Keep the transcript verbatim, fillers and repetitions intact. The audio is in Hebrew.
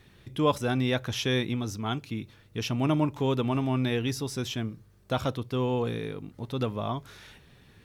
פיתוח זה היה נהיה קשה עם הזמן, כי יש המון המון קוד, המון המון resources שהם תחת אותו, אותו דבר.